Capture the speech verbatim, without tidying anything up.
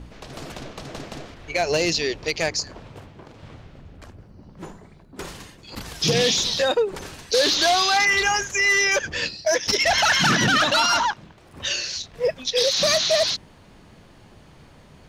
He got lasered. Pickaxe. There's no, there's no way he don't see you.